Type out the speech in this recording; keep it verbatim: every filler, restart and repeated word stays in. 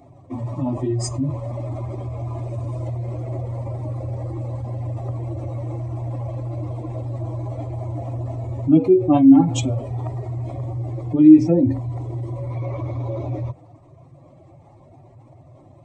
allerwenigsten. Look at my matcha. What do you think?